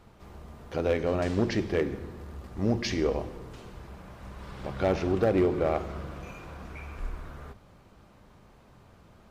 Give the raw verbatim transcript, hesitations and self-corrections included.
kada je ga onaj mučitelj mučio, pa kaže udario ga